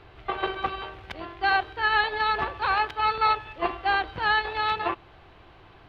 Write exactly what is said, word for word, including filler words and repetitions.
İstersen yanım kalsalım, istersen yanım.